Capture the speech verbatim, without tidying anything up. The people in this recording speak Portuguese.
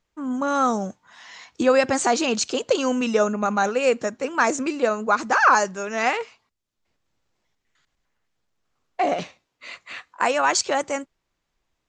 Mão. E eu ia pensar, gente, quem tem um milhão numa maleta tem mais milhão guardado, né? É. Aí eu acho que eu ia tentar.